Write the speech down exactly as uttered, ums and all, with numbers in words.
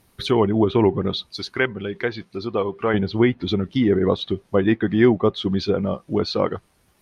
reaktsiooni uues olukorras, sest Kreml ei käsitle sõda Ukrainas võitlusena Kiievi vastu, vaid ikkagi jõukatsumisena U S A-ga.